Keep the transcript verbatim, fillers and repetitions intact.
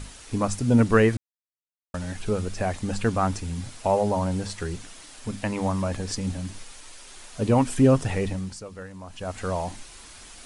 He must have been a brave foreigner to have attacked Mister Bonteen all alone in the street, when anyone might have seen him. I don't feel to hate him so very much after all.